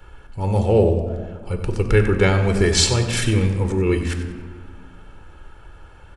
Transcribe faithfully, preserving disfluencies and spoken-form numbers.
On the whole, I put the paper down with a slight feeling of relief.